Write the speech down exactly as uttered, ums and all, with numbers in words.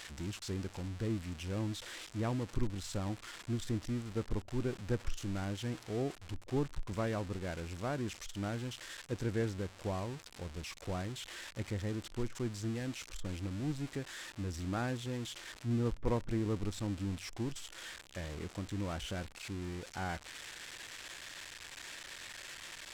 discos, ainda como Davy Jones, e há uma progressão no sentido da procura da personagem ou do corpo que vai albergar as várias personagens através da qual, ou das quais, a carreira depois foi desenhando expressões na música, nas imagens, na própria elaboração de um discurso. Eu continuo a achar que há